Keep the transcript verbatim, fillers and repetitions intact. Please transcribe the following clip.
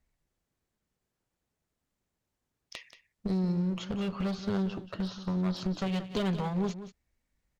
음, 제발 그랬으면 좋겠어. 나 진짜 얘 때문에 너무